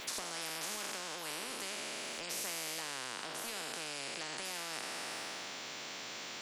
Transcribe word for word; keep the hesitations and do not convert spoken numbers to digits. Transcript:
cuando hayamos muerto